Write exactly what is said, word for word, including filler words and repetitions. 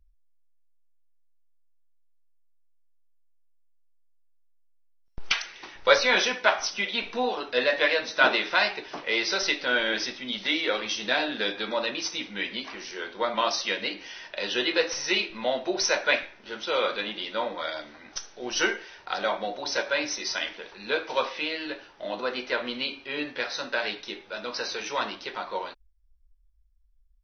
Voici un jeu particulier pour la période du temps des fêtes, et ça c'est un, c'est une idée originale de mon ami Steve Meunier que je dois mentionner. Je l'ai baptisé Mon beau sapin. J'aime ça donner des noms euh, au jeu. Alors Mon beau sapin, c'est simple. Le profil, on doit déterminer une personne par équipe. Donc ça se joue en équipe encore une fois.